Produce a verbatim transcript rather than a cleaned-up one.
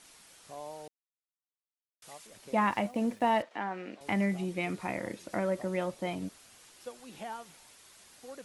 Yeah, I think that um, energy vampires are like a real thing.